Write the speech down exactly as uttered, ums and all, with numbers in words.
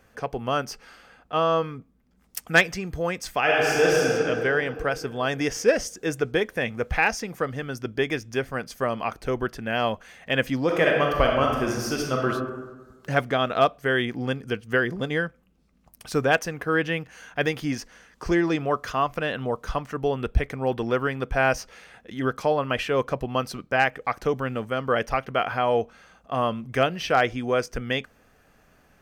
couple months. Um, nineteen points, five assists is a very impressive line. The assists is the big thing. The passing from him is the biggest difference from October to now. And if you look at it month by month, his assist numbers have gone up. Very lin- they're very linear. So that's encouraging. I think he's clearly more confident and more comfortable in the pick and roll delivering the pass. You recall on my show a couple months back, October and November, I talked about how um, gun shy he was to make